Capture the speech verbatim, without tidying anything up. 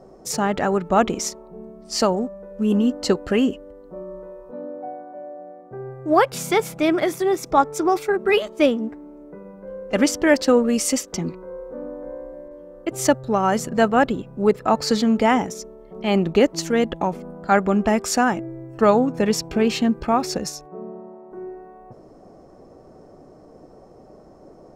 inside our bodies. So we need to breathe. What system is responsible for breathing? The respiratory system. It supplies the body with oxygen gas and gets rid of carbon dioxide through the respiration process.